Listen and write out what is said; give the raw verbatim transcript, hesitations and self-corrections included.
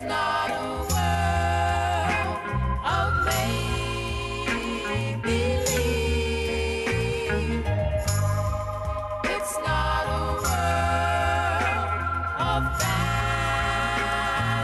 not a world of make-believe. It's not a world of fantasy.